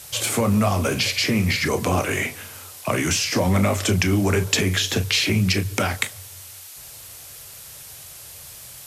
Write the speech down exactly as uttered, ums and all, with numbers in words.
For knowledge changed your body. Are you strong enough to do what it takes to change it back?